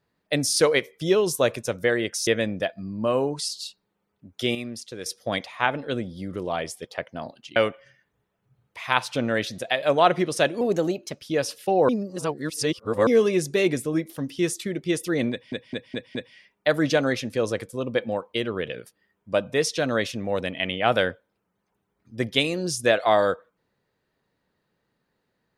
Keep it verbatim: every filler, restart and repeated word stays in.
And so it feels like it's a very given that most games to this point haven't really utilized the technology. So past generations, a lot of people said, ooh, the leap to P S four is nearly as big as the leap from P S two to P S three. And every generation feels like it's a little bit more iterative. But this generation, more than any other, the games that are